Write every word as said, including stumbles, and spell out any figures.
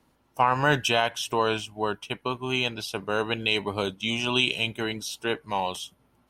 Farmer Jack's stores were typically in the suburban neighborhoods, usually anchoring strip malls.